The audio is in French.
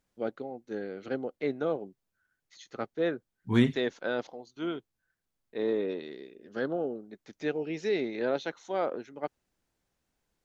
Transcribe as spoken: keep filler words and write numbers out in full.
propagande euh, vraiment énorme. Si tu te rappelles, Oui, T F un, France deux, et vraiment, on était terrorisés. Et à chaque fois, je me rappelle